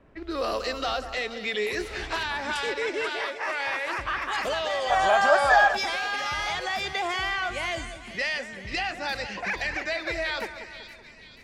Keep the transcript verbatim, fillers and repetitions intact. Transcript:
Duo in Los Angeles. Hi, hi, hi, friends. Hello. What's up, yeah? L A in the house. Yes. Yes, yes, honey. And today we have